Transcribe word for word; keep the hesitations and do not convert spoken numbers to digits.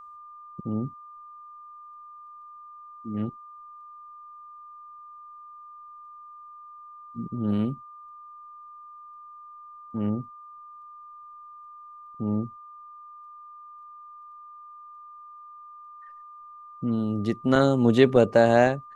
हम्म। हम्म। हम्म। हम्म। हम्म। हम्म, जितना मुझे पता है